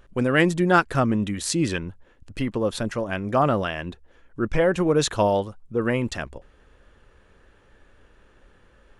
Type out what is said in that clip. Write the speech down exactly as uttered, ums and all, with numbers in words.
When the rains do not come in due season, the people of central Anganaland repair to what is called the Rain Temple.